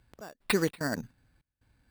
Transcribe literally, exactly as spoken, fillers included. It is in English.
but to return.